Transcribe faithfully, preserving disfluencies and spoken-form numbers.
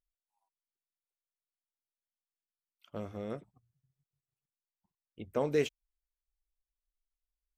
Aham. Então deixa.